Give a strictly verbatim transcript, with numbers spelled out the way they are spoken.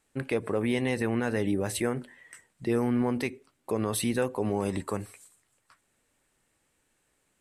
que proviene de una derivación de un monte conocido como Helicón.